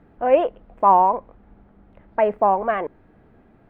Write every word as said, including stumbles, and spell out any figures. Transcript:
เฮ้ยฟ้องไปฟ้องมัน